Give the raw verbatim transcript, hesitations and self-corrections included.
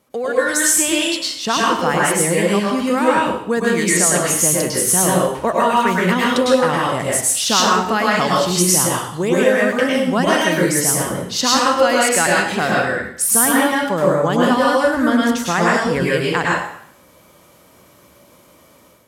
Order Stage. Shopify is there to help you grow. Whether you're selling scented soap or offering outdoor outfits, Shopify helps you sell. Wherever and whatever you're selling, Shopify's got you covered. Sign up for a one dollar per month trial period at